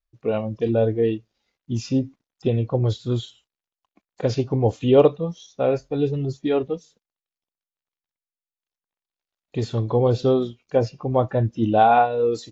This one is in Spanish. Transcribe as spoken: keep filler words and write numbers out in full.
supremamente larga y, y sí, tiene como estos casi como fiordos, ¿sabes cuáles son los fiordos? Que son como esos casi como acantilados